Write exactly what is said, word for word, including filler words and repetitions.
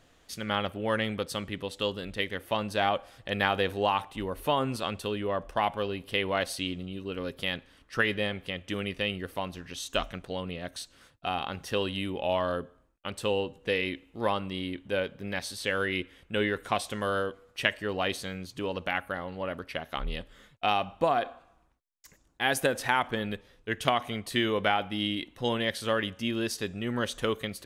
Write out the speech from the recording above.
amount of warning, but some people still didn't take their funds out, and now they've locked your funds until you are properly K Y C'd, and you literally can't trade them, can't do anything. Your funds are just stuck in Poloniex uh, until you are until they run the, the the necessary know your customer, check your license, do all the background whatever check on you. Uh, but as that's happened, they're talking too about the Poloniex has already delisted numerous tokens to